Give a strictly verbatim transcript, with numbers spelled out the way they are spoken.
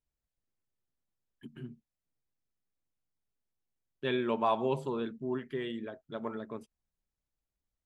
de lo baboso del pulque y la, la bueno, la